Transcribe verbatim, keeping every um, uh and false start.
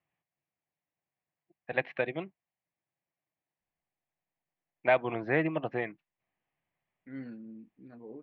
ثلاثة تقريبا. لا، برونزية دي مرتين. امم انا بقول